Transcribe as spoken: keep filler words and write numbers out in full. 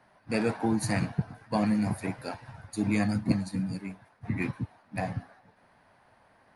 Bebe Cool sang "Born in Africa", Juliana Kanyomozi did "Diana".